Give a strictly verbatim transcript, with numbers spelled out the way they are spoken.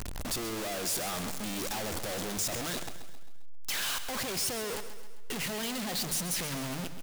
to was um, the Alec Baldwin settlement. Okay, so Helena Hutchinson's family